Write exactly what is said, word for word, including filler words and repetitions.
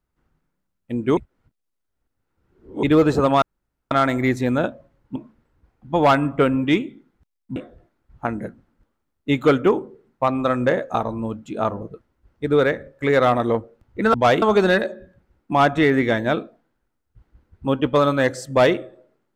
Into ഇരുപത് ശതമാനമാണ് increase ചെയ്യുന്നത്. അപ്പോൾ one twenty hundred equal to പന്ത്രണ്ട് അറുന്നൂറ്റി അറുപത്. ഇതുവരെ ക്ലിയർ ആണല്ലോ. ഇനി ബൈ നമുക്കിതിനെ മാറ്റി എഴുതി കഴിഞ്ഞാൽ നൂറ്റി പതിനൊന്ന് എക്സ് ബൈ